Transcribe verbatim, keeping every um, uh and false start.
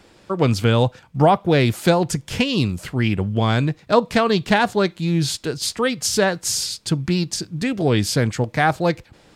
Irwinsville, Brockway fell to Kane three to one. Elk County Catholic used straight sets to beat DuBois Central Catholic.